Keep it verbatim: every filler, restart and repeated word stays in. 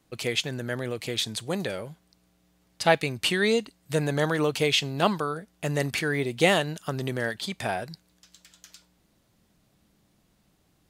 location in the memory locations window, typing period, then the memory location number, and then period again on the numeric keypad.